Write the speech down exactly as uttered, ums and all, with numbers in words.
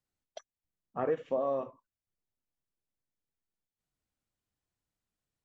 عارفها اه.